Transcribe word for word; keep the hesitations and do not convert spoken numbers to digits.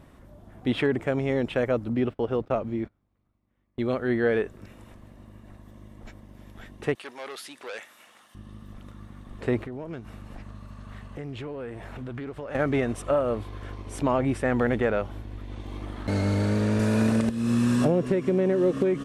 Be sure to come here and check out the beautiful hilltop view. You won't regret it. Take your motocycle. Take your woman. Enjoy the beautiful ambience of smoggy San Bernardino. I want to take a minute real quick